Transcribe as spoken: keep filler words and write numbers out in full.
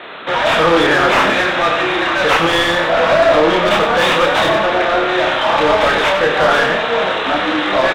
इसमें दौड़ों में सत्ताईस बच्चे हैं जो पार्टिसिपेट कर रहे हैं।